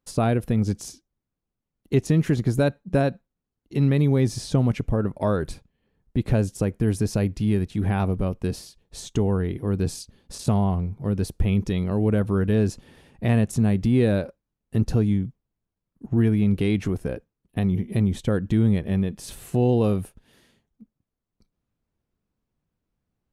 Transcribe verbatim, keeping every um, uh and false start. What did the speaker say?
side of things, it's it's interesting because that that in many ways is so much a part of art, because it's like there's this idea that you have about this story or this song or this painting or whatever it is, and it's an idea until you really engage with it and you and you start doing it, and it's full of